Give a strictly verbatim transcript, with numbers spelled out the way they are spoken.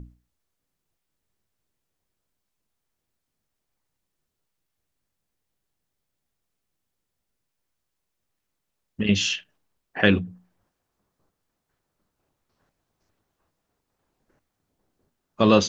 ماشي. حلو. خلاص.